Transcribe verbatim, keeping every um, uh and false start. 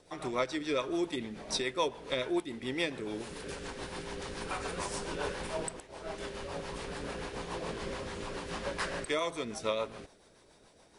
图还记不记得屋顶结构？呃，屋顶平面图。标准层。